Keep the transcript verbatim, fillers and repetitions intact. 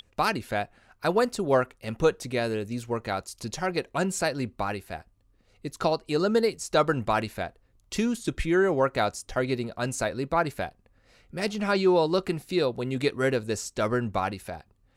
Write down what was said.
body fat, I went to work and put together these workouts to target unsightly body fat. It's called Eliminate Stubborn Body Fat, two superior workouts targeting unsightly body fat. Imagine how you will look and feel when you get rid of this stubborn body fat.